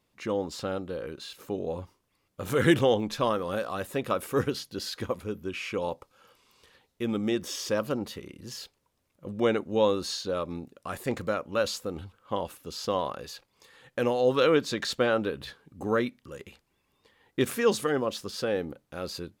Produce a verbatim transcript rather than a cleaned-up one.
John Sandoz for a very long time. I, I think I first discovered the shop in the mid-seventies, when it was, um, I think, about less than half the size. And although it's expanded greatly, it feels very much the same as it